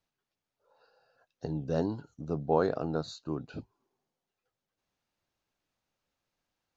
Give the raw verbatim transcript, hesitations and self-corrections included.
And then the boy understood.